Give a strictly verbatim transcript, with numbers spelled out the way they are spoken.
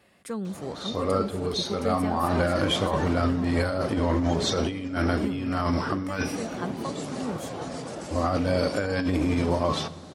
政府韩国政府提出追加韩方应用时。